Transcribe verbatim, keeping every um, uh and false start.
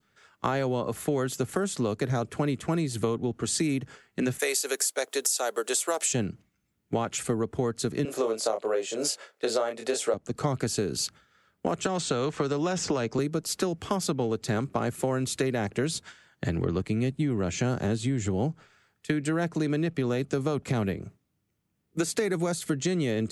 Iowa affords the first look at how twenty twenty's vote will proceed in the face of expected cyber disruption. Watch for reports of influence operations designed to disrupt the caucuses. Watch also for the less likely but still possible attempt by foreign state actors, and we're looking at you, Russia, as usual, to directly manipulate the vote counting. The state of West Virginia